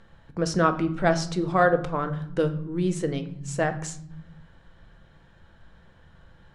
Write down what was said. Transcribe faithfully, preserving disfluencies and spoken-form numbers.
It must not be pressed too hard upon the reasoning sex.